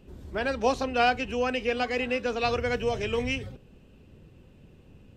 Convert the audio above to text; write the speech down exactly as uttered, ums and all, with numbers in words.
मैंने तो बहुत समझाया कि जुआ नहीं खेलना, कह रही नहीं दस लाख रुपए का जुआ खेलूंगी।